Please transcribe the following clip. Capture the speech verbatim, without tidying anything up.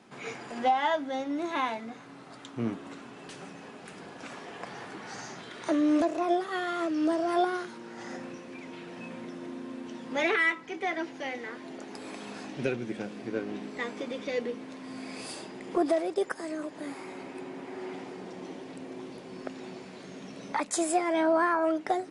The wind hand. Hmm. Umbrella, umbrella. मेरे हाथ की तरफ करना. इधर भी दिखा, इधर भी. ताकि दिखे भी. उधर ही दिखा रहा हूँ मैं. अच्छे से आ रहे हो आप अंकल?